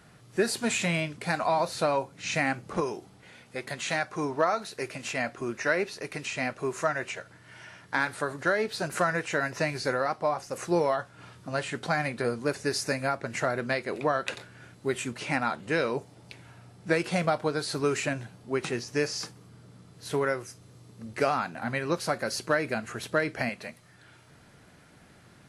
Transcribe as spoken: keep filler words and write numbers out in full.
This machine can also shampoo. It can shampoo rugs, it can shampoo drapes, it can shampoo furniture. And for drapes and furniture and things that are up off the floor, unless you're planning to lift this thing up and try to make it work, which you cannot do, they came up with a solution which is this sort of gun. I mean, it looks like a spray gun for spray painting.